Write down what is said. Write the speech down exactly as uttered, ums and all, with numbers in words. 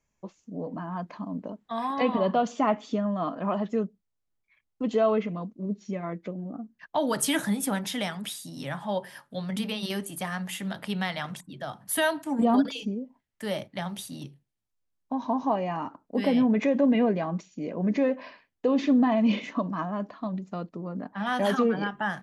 服麻辣烫的，但可能哦到夏天了，然后他就不知道为什么无疾而终了。哦，我其实很喜欢吃凉皮，然后我们这边也有几家是卖可以卖凉皮的，虽然不如国内，凉皮，对，凉皮，哦，好好呀，我感觉我对，们这儿都没有凉皮，我们这儿都是卖那种麻辣烫比较多的，麻辣烫、然后就是也麻辣拌。